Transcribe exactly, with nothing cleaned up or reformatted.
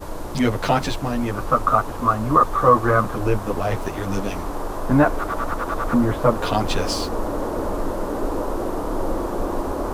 You have a conscious mind, you have a subconscious mind. You are programmed to live the life that you're living. And that from your subconscious